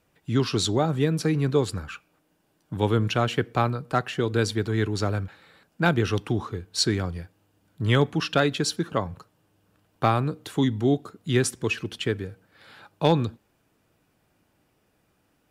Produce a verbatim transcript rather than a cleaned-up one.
Już zła więcej nie doznasz. W owym czasie Pan tak się odezwie do Jeruzalem: nabierz otuchy, Syjonie, nie opuszczajcie swych rąk. Pan, Twój Bóg, jest pośród Ciebie. On